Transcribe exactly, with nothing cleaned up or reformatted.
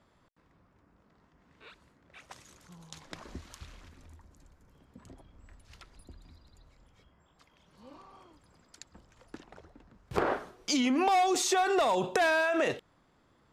Emotional, damn it!